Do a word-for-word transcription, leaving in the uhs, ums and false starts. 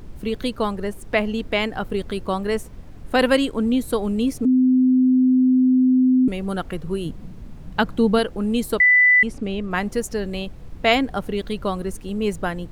अफ्रीकी कांग्रेस पहली पैन अफ्रीकी कांग्रेस फरवरी उन्नीस सौ उन्नीस में मुनक़िद हुई। अक्टूबर उन्नीस सौ पैंतालीस में मैनचेस्टर ने पैन अफ्रीकी कांग्रेस की मेज़बानी